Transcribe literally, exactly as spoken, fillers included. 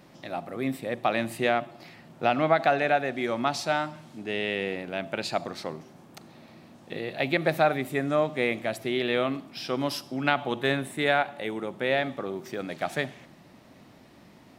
en la provincia de Palencia, la nueva caldera de biomasa de la empresa Prosol. Eh, hay que empezar diciendo que en Castilla y León somos una potencia europea en producción de café.